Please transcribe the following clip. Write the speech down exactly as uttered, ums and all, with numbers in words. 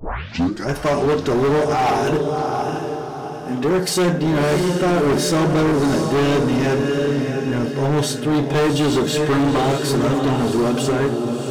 I thought looked a little odd. And Derek said, you know, he thought it would sell better than it did, and he had, you know, almost three pages of Springboks left on his website.